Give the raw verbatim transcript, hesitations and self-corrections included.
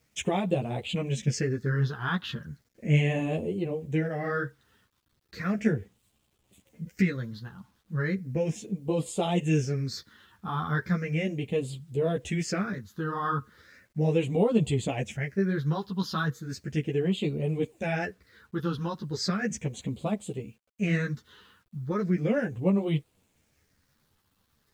describe that action. I'm just going to say that there is action. And, you know, there are counter feelings now, right? Both, both sidesisms uh, are coming in because there are two sides. There are, well, there's more than two sides, frankly. There's multiple sides to this particular issue. And with that, with those multiple sides comes complexity. And what have we learned? What have we